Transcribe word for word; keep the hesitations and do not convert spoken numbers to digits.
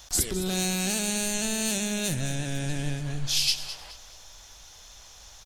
Splash.